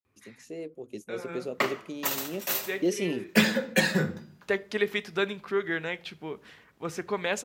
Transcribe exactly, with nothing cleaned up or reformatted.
Tem que ser, porque senão uhum. você pensa uma coisa pequenininha. Tem e assim... Tem aquele efeito Dunning-Kruger, né? Que, tipo, você começa